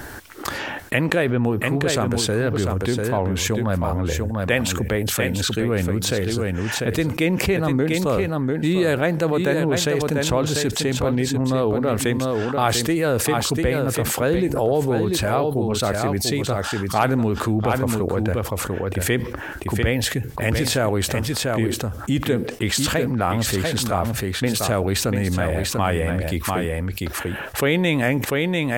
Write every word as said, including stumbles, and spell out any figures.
Angrebet mod Kubas ambassade blev fordømt fra organisationer i mange lande. Dansk Kubansk Forening skriver i en udtalelse, at den genkender mønstret. I erindrer, hvordan U S A den tolvte september nitten otteoghalvfems arresterede fem kubanere, der fredeligt overvågede terrorgruppers aktiviteter rettet mod Cuba fra Florida. De fem kubanske antiterrorister idømt ekstremt lange fængselsstraffe, mens terroristerne i Miami gik fri. Foreningen